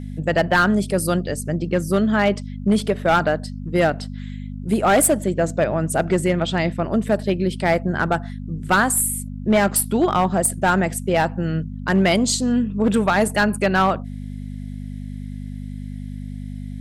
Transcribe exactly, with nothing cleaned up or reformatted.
wenn der Darm nicht gesund ist, wenn die Gesundheit nicht gefördert wird. Wie äußert sich das bei uns, abgesehen wahrscheinlich von Unverträglichkeiten, aber was merkst du auch als Darmexperten an Menschen, wo du weißt ganz genau,